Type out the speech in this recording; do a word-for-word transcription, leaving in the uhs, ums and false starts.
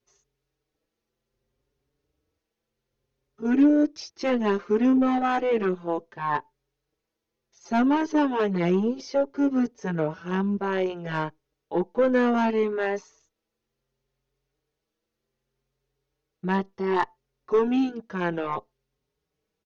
古内茶が振る舞われるほか、さまざまな飲食物の販売が行われます。また、古民家の